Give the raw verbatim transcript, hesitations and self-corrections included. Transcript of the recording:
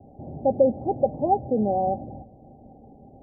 but they put the parts in there